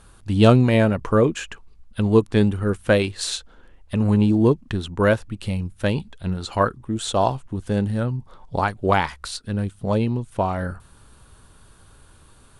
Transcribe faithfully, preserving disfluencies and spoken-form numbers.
The young man approached and looked into her face, and when he looked, his breath became faint, and his heart grew soft within him like wax in a flame of fire.